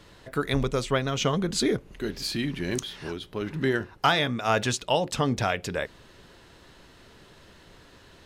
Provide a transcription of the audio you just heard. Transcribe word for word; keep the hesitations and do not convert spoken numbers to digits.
in with us right now. Sean, good to see you. Great to see you, James. Always a pleasure to be here. I am uh, just all tongue-tied today.